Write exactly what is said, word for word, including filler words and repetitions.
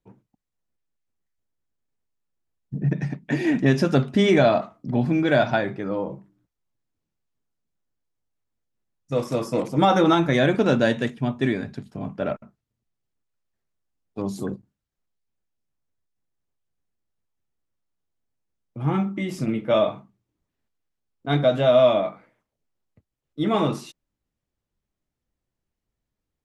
いや、ちょっと P がごふんぐらい入るけど、そうそうそうそう。まあでもなんかやることは大体決まってるよね、時止まったら。そうそう。ワンピースの実か。なんかじゃあ、今のし